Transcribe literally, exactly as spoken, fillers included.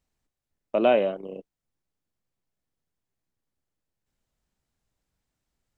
فلا يعني.